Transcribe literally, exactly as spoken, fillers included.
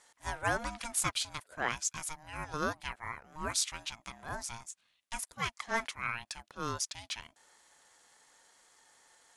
The Roman conception of Christ as a mere lawgiver more stringent than Moses is quite contrary to Paul's teaching.